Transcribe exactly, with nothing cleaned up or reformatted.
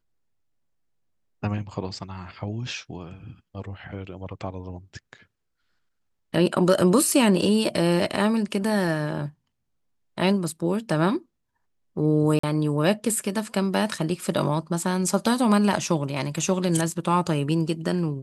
تمام خلاص، انا هحوش واروح الامارات على ضمانتك. يعني ب- بص يعني ايه، آه، اعمل كده، اعمل باسبور تمام. ويعني وركز كده في كام بلد، خليك في الامارات مثلا. سلطنة عمان لا شغل، يعني كشغل الناس بتوعها طيبين جدا،